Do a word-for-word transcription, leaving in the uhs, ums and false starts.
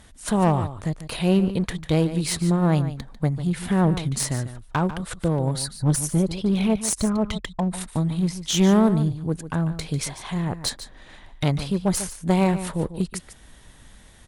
thought that came into Davy's mind when he found himself out of doors was that he had started off on his journey without his hat, and he was therefore ex-